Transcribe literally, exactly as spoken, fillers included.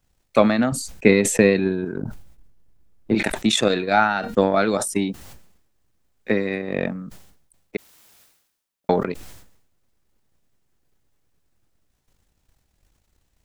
o menos, que es el, el castillo del gato, algo así. Eh, aburrido.